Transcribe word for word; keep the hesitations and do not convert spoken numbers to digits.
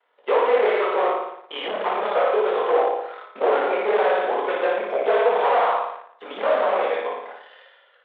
여기에 있어서 이중 당사자 쪽에서도 뭘 해결할지 모르겠다, 공작 좀 하라, 지금 이런 상황이 된 겁니다.